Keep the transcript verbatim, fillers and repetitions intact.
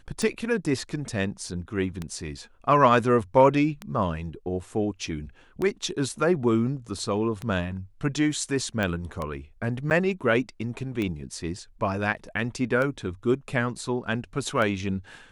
Particular discontents and grievances are either of body, mind, or fortune, which, as they wound the soul of man, produce this melancholy, and many great inconveniences, by that antidote of good counsel and persuasion,